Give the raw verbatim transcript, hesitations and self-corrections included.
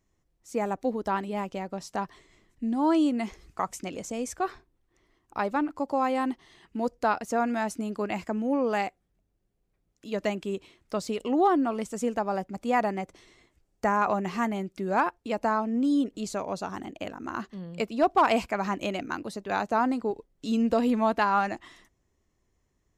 Siellä puhutaan jääkiekosta noin kaksikymmentäneljä seitsemän aivan koko ajan, mutta se on myös niin kuin ehkä mulle jotenkin tosi luonnollista sillä tavalla, että mä tiedän, että tämä on hänen työ ja tämä on niin iso osa hänen elämää. Mm. Että jopa ehkä vähän enemmän kuin se työ. Tämä on niin kuin intohimo, tämä on